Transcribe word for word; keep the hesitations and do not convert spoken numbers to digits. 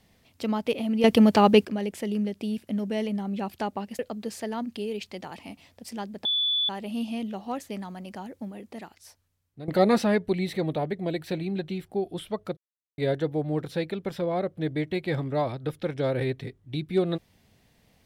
जमात-ए-अहमदिया के मुताबिक मलिक सलीम लतीफ़ नोबेल इनाम याफ्ता पाकिस्तान अब्दुलसलाम के रिश्तेदार हैं। तफसीलात बता रहे हैं लाहौर से नामा निगार उमर दराज। ननकाना साहिब पुलिस के मुताबिक मलिक सलीम लतीफ़ को उस वक्त कत्ल किया गया जब वो मोटरसाइकिल पर सवार अपने बेटे के हमराह दफ्तर जा रहे थे। D P O